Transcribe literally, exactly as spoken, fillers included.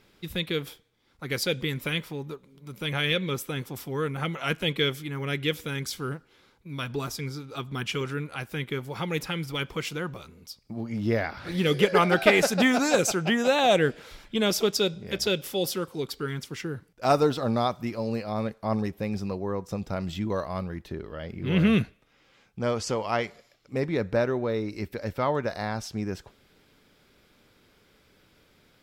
you think of, like I said, being thankful, the, the thing I am most thankful for, and how I think of, you know, when I give thanks for my blessings of my children, I think of, well, how many times do I push their buttons? Well, yeah. You know, getting on their case to do this or do that, or, you know, so it's a, yeah. it's a full circle experience for sure. Others are not the only on, ornery things in the world. Sometimes you are ornery too, right? You mm-hmm. are. No. So I, maybe a better way, if, if I were to ask me this